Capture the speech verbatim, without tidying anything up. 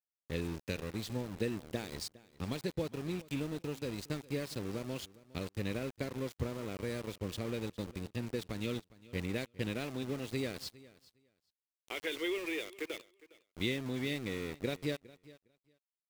el terrorismo del Daesh. A más de cuatro mil kilómetros de distancia saludamos al general Carlos Prada Larrea, responsable del contingente español en Irak. General, muy buenos días. Ángel, muy buenos días. ¿Qué tal? Bien, muy bien. Eh, gracias.